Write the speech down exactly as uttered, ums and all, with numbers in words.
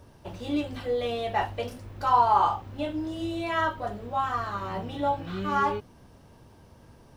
ที่ริมทะเลแบบเป็นเกาะเงียบๆหวานๆมีลมพัด